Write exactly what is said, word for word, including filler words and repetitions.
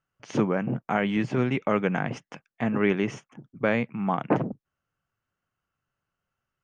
Suban are usually organized and released by month.